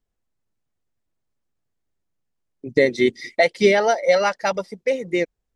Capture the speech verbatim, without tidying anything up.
Entendi. É que ela, ela acaba se perdendo.